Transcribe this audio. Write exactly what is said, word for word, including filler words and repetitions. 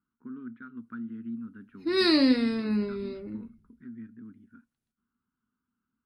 Color giallo paglierino da giovane, mm. giallo sporco e verde oliva.